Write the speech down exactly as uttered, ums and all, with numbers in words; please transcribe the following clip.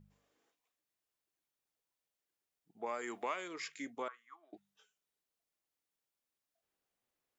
Баю-баюшки, баю.